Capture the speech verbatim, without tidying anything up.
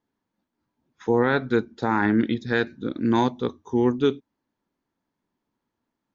For at that time it had not occurred